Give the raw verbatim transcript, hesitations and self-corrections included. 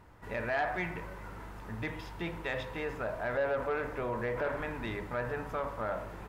A rapid dipstick test is available to determine the presence of uh,